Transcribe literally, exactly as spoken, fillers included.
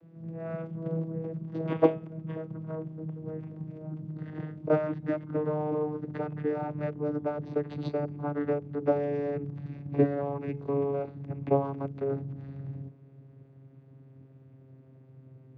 Ahmed with about six or seven hundred up the bed. Here on equal employment.